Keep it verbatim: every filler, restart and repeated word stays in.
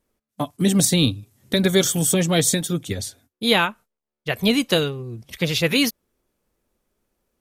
Oh, mesmo assim, tem de haver soluções mais decentes do que essa. E há. Já tinha dito, não esqueças disso.